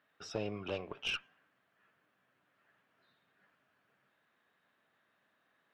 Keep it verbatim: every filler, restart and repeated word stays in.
the same language.